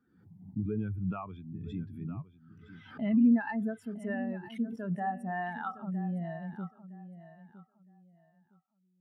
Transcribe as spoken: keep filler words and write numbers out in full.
Je moet alleen even de daders in, in zien te vinden. En hebben jullie nou uit dat soort uh, cryptodata, al, al die... Uh,